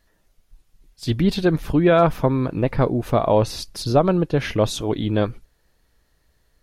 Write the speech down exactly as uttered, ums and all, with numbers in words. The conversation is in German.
Sie bietet im Frühjahr vom Neckarufer aus zusammen mit der Schlossruine